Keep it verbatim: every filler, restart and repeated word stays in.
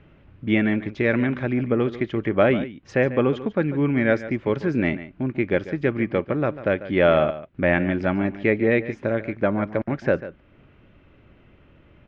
BNM के chairman Khalil Bloch के छोटे भाई सैफ बलोच को पंजगूर में रियासती फोर्सेज ने उनके घर से जबरी तौर पर लापता किया। बयान में इल्जाम किया गया है कि इस तरह के इक़दाम का मकसद